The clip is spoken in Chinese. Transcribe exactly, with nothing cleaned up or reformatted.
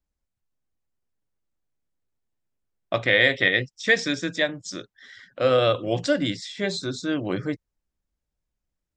OK OK，确实是这样子。呃，我这里确实是我会